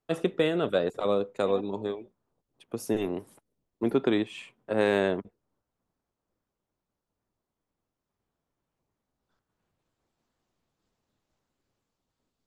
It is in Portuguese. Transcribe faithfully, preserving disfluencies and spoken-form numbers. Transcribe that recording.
Mas que pena, velho, que ela, que ela morreu. Tipo assim, muito triste. É,